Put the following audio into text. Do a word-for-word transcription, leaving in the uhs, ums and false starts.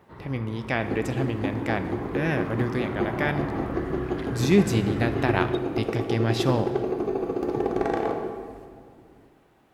ทำอย่างนี้กันหรือจะทำอย่างนั้นกันเออมาดูตัวอย่างกันละกันじゅうじになったら出かけましょう